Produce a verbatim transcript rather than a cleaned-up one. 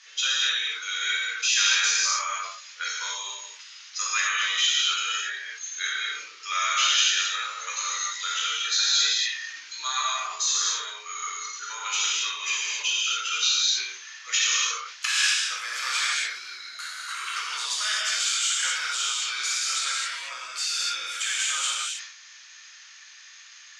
świadectwa o to najważniejsze wydarzenie dla chrześcijan katolików, także w diecezji, ma swoją wymowę szczególną, muszą łączyć także z Kościołem. No więc właśnie, krótko pozostając jeszcze przy katedrze, to jest też taki moment wdzięczności.